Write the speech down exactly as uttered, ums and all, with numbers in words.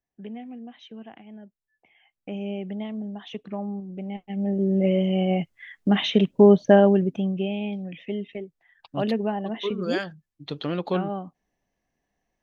بنعمل محشي ورق عنب. آه بنعمل محشي كرنب، بنعمل آه محشي الكوسة والبتنجان والفلفل. اقول انتوا لك بقى على بتعملوا محشي كله جديد. يعني، انتوا بتعملوا كله؟ اه